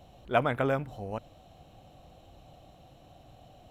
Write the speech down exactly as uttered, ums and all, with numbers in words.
แล้วมันก็เริ่มโพสต์